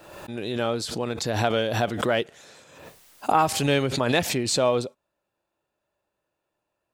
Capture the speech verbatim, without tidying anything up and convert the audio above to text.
You know, I was wanted to have a have a great afternoon with my nephew, so I was